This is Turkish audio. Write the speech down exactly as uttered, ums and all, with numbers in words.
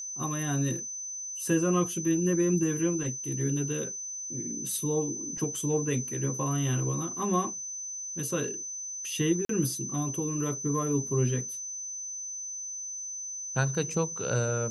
Ama yani Sezen Aksu benim, ne benim devrime denk geliyor ne de e, slow, çok slow denk geliyor falan yani bana. Ama mesela şey bilir misin? Anatolian Rock Revival Project. Kanka çok